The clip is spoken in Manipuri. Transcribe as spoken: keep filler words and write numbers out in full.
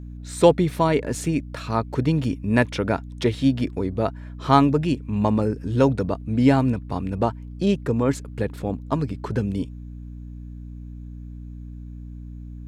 ꯁꯣꯄꯤꯐꯥꯏ ꯑꯁꯤ ꯊꯥ ꯈꯨꯗꯤꯡꯒꯤ ꯅꯠꯇ꯭ꯔꯒ ꯆꯍꯤꯒꯤ ꯑꯣꯏꯕ ꯍꯥꯡꯕꯒꯤ ꯃꯃꯜ ꯂꯧꯗꯕ ꯃꯤꯌꯥꯝꯅ ꯄꯥꯝꯅꯕ ꯏ ꯀꯃꯔꯁ ꯄ꯭ꯂꯦꯠꯐꯣꯔꯝ ꯑꯃꯒꯤ ꯈꯨꯗꯝꯅꯤ꯫